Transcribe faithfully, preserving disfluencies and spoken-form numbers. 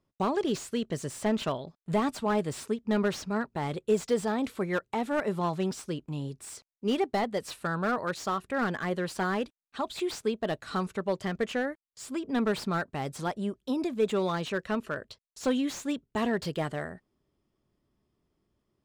Quality sleep is essential. That's why the Sleep Number Smart Bed is designed for your ever-evolving sleep needs. Need a bed that's firmer or softer on either side? Helps you sleep at a comfortable temperature? Sleep Number Smart Beds let you individualize your comfort, so you sleep better together.